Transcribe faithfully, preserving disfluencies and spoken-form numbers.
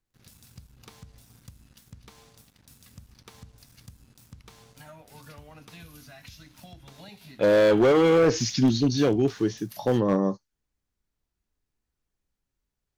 Euh, ouais, ouais, ouais, c'est ce qu'ils nous ont dit. En gros, faut essayer de prendre un...